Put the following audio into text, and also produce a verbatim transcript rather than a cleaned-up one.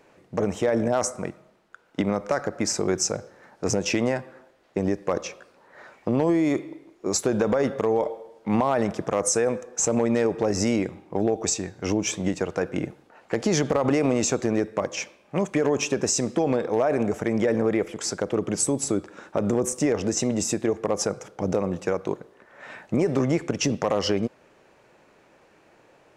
бронхиальной астмой. Именно так описывается значение Enlist-Patch. Ну и стоит добавить про маленький процент самой неоплазии в локусе желудочной гетеротопии. Какие же проблемы несет Enlist-Patch? Ну, в первую очередь, это симптомы ларингофарингеального рефлюкса, которые присутствуют от двадцати аж до семидесяти трёх процентов по данным литературы. Нет других причин поражений.